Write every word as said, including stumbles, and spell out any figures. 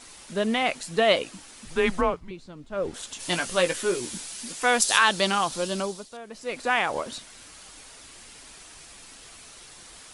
The next day, they brought me some toast and a plate of food. The first I'd been offered in over thirty-six hours.